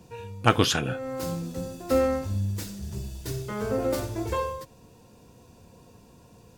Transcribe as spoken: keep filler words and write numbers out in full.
Paco Sala.